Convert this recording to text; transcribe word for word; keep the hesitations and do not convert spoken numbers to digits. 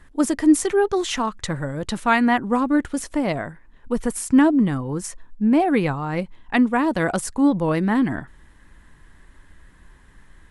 was a considerable shock to her to find that Robert was fair, with a snub nose, merry eye, and rather a schoolboy manner.